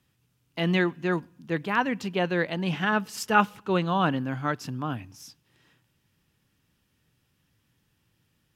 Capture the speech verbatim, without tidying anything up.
And they're, they're, they're gathered together and they have stuff going on in their hearts and minds.